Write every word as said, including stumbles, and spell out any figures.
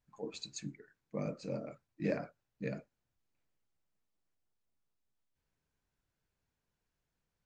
of course, to tutor. But uh, yeah, yeah.